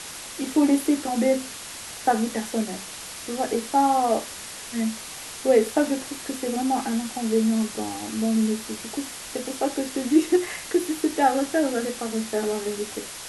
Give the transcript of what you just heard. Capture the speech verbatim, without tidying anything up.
il faut laisser tomber sa vie personnelle. Tu vois, et ça, ouais. Ouais, ça je trouve que c'est vraiment un inconvénient dans, dans le métier. Du coup, c'est pour ça que je te dis que si c'était à refaire, je n'allais pas refaire la vérité.